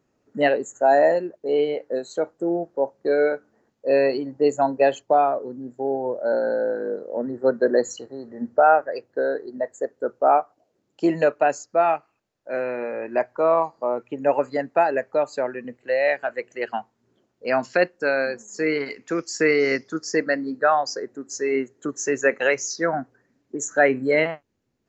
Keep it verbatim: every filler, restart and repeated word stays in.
soutenir Israël et euh, surtout pour que euh, il désengage pas au niveau, euh, au niveau de la Syrie d'une part et qu'il n'accepte pas, qu'il ne passe pas euh, l'accord, euh, qu'il ne revienne pas à l'accord sur le nucléaire avec l'Iran. Et en fait, euh, c'est, toutes, ces, toutes ces manigances et toutes ces, toutes ces agressions israéliennes